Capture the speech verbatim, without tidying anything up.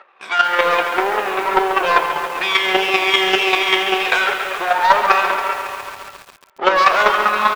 فيقول ربي أكرمن وأما